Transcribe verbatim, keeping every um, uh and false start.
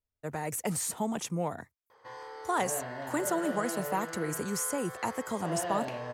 bags, and so much more. Plus, Quince only works with factories that use safe, ethical, and responsible...